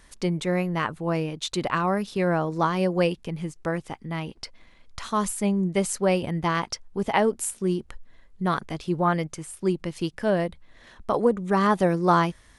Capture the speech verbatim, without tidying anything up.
And during that voyage did our hero lie awake in his berth at night, tossing this way and that, without sleep, not that he wanted to sleep if he could, but would rather lie